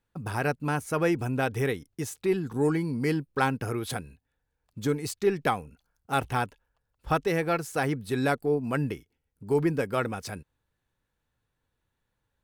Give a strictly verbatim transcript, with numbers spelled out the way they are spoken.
भारतमा सबैभन्दा धेरै स्टिल रोलिङ मिल प्लान्टहरू छन्, जुन स्टिल टाउन अर्थात् फतेहगढ साहिब जिल्लाको मन्डी गोबिन्दगढमा छन्।